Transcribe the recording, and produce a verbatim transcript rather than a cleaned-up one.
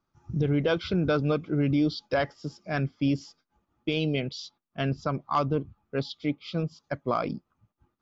The reduction does not reduce taxes and fees payments, and some other restrictions apply.